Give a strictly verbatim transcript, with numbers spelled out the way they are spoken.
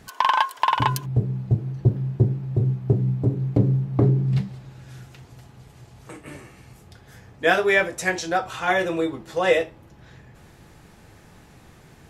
Now that we have it tensioned up higher than we would play it,